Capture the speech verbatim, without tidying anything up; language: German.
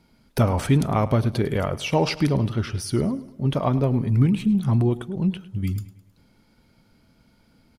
Daraufhin arbeitete er als Schauspieler und Regisseur, unter anderem in München, Hamburg und Wien.